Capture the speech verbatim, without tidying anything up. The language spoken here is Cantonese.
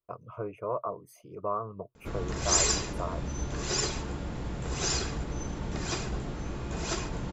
人去左牛池灣綠翠街寨